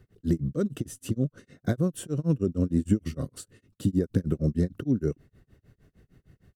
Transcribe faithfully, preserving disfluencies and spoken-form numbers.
les bonnes questions avant de se rendre dans les urgences qui atteindront bientôt leur